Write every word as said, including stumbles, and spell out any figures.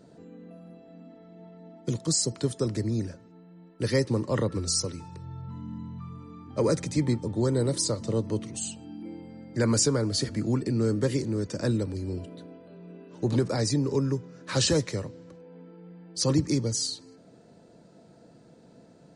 القصة بتفضل جميلة لغاية ما نقرب من الصليب. أوقات كتير بيبقى جوانا نفس اعتراض بطرس لما سمع المسيح بيقول إنه ينبغي إنه يتألم ويموت، وبنبقى عايزين نقول له حشاك يا رب، صليب إيه بس؟